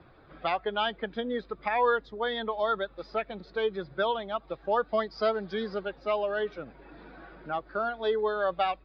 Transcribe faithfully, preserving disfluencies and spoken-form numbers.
Falcon nine continues to power its way into orbit. The second stage is building up to four point seven G's of acceleration. Now currently we're about